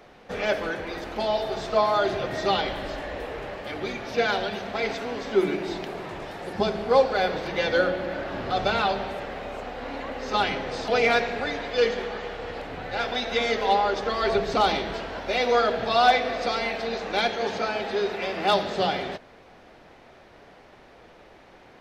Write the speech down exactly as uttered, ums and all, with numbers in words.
Effort is called the Stars of Science, and we challenge high school students to put programs together about science. We had three divisions that we gave our Stars of Science. They were applied sciences, natural sciences, and health science.